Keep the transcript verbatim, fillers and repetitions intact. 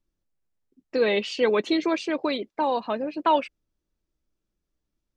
对，是，我听说是会倒好像是倒数